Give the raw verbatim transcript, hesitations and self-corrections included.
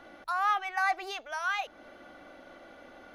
เออไปเลยไปหยิบเลย